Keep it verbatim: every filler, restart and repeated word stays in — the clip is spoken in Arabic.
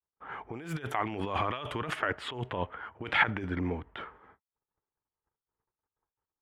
ونزلت على المظاهرات ورفعت صوتها وتحدد الموت.